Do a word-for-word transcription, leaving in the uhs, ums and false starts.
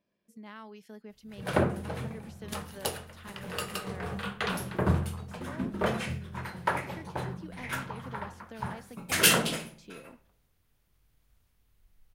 Now we feel like we have to make one hundred percent of the time possible. If your kids with you every day for the rest of their lives, like they need to.